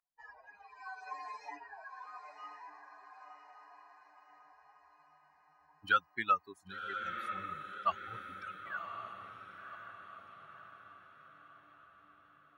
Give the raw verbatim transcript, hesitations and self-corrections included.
जद पिलातुस ने ये गल सुनी तां होर भी डर गया।